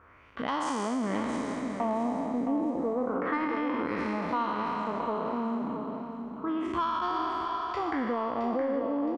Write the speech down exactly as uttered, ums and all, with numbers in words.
Please pause.